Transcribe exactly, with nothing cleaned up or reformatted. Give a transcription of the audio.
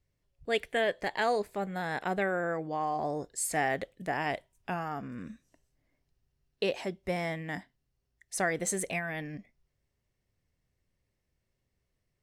Like, the, the elf on the other wall said that um, it had been... Sorry, this is Aaron.